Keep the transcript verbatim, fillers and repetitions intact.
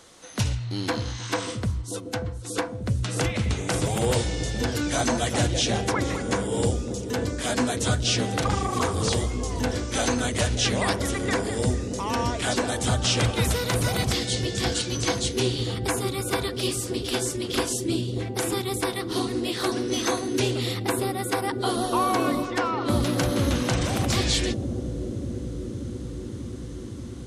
Oh, can I get you? Oh, can I touch you? Oh, can I get you? Oh, can I touch you? I said, I said, touch me, touch me, touch me. I said, I said, kiss me, kiss me, kiss me. I said, I said, hold me, hold me, hold me. I said, I said, oh.